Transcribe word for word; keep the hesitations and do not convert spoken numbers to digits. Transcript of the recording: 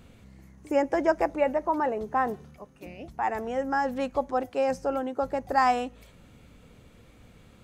siento yo que pierde como el encanto. Okay. Para mí es más rico porque esto lo único que trae